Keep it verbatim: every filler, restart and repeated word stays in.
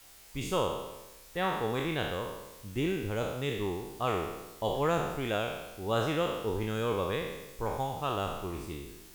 পিছত তেওঁ কমেডী নাটক দিল ধড়কনে দো আৰু অপৰাধ থ্ৰিলাৰ ৱাজিৰত অভিনয়ৰ বাবে প্ৰশংসা লাভ কৰিছিল।